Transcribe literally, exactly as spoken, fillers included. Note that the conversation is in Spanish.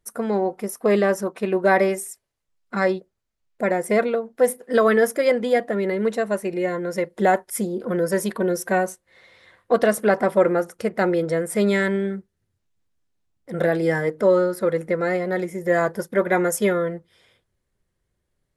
Es como qué escuelas o qué lugares hay para hacerlo. Pues lo bueno es que hoy en día también hay mucha facilidad, no sé, Platzi o no sé si conozcas otras plataformas que también ya enseñan en realidad de todo sobre el tema de análisis de datos, programación.